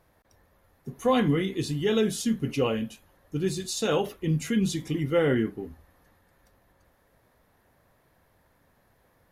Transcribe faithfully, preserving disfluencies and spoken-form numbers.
The primary is a yellow supergiant that is itself intrinsically variable.